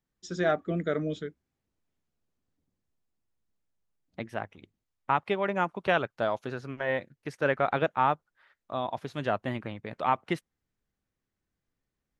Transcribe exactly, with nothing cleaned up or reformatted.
से आपके उन कर्मों से। Exactly exactly. आपके अकॉर्डिंग आपको क्या लगता है ऑफिस में किस तरह का, अगर आप ऑफिस में जाते हैं कहीं पे, तो आप किस